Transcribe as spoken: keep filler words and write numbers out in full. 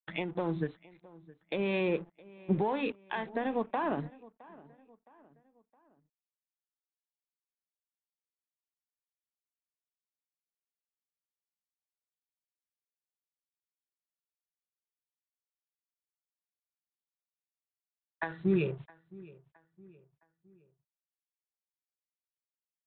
Entonces, eh, voy a estar agotada. Así es.